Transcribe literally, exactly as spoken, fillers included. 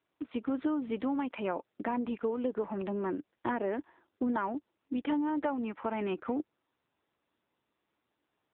जिगुजौ जिद' मायथाइयाव गान्धीखौ लोगो हमदोंमोन आरो उनाव बिथाङा गावनि फरायनायखौ